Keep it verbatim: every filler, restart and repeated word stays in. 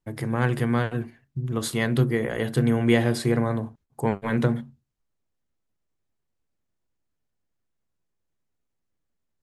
Ah, qué mal, qué mal. Lo siento que hayas tenido un viaje así, hermano. Cuéntame.